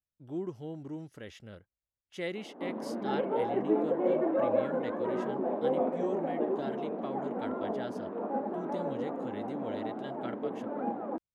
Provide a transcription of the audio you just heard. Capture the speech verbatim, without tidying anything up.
Good home room freshener, CherishX star LED curtain premium decoration आनी Puremate garlic powder काडपाचे आसात, तूं ते म्हजे खरेदी वळेरेंतल्यान काडपाक शकता?